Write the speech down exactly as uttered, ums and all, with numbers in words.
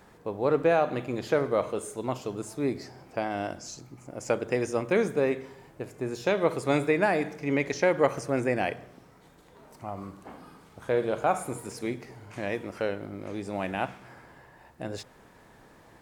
But what about making a Sheva Brachos, L'mashal, this week, Sabbath Tevis on Thursday? If there's a Sheva Brachos Wednesday night, can you make a Sheva Brachos Wednesday night? Um, this week, right? No reason why not. And the